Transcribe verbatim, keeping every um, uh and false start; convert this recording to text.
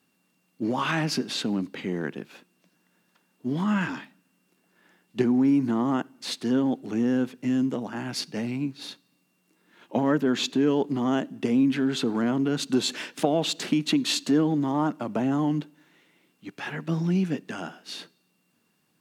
Why is it so imperative? Why? Do we not still live in the last days? Are there still not dangers around us? Does false teaching still not abound? You better believe it does.